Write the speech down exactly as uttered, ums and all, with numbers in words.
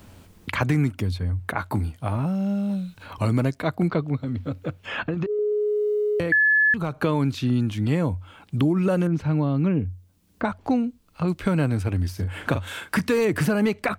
가득 느껴져요. 까꿍이. 아, 얼마나 까꿍까꿍하면. 아니, 근데 가까운 지인 중에요, 놀라는 상황을 까꿍 하고 표현하는 사람이 있어요. 그러니까 그때 그 사람이 까